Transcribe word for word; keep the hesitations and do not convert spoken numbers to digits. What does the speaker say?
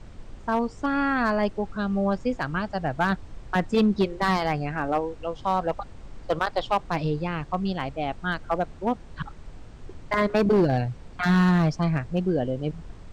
ซัลซาอะไร Guacamole ที่สามารถจะแบบว่ามาจิ้มกินได้ อะไรอย่างเงี้ยค่ะ เรา เราชอบ แล้วก็ส่วนมากจะชอบ Paella เขามีหลายแบบมาก เขาแบบ โอ้ ทำ ได้ไม่เบื่อ ใช่ ใช่ค่ะ ไม่เบื่อเลย ไม่